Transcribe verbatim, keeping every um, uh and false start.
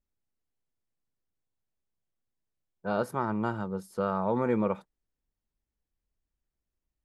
اسمع عنها بس عمري ما رحت.